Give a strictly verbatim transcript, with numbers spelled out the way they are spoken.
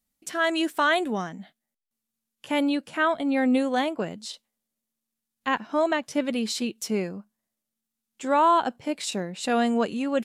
time you find one. Can you count in your new language? At home activity sheet two, draw a picture showing what you would